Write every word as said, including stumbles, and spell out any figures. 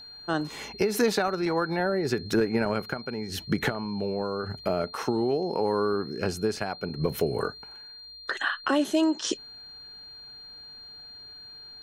Is this out of the ordinary? Is it, you know, have companies become more uh, cruel, or has this happened before? I think